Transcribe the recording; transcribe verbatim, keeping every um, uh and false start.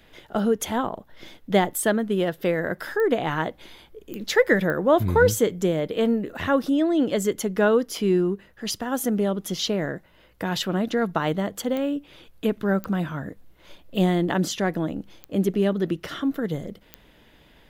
a hotel that some of the affair occurred at triggered her. Well, of mm-hmm. course it did. And how healing is it to go to her spouse and be able to share, gosh, when I drove by that today, it broke my heart and I'm struggling. And to be able to be comforted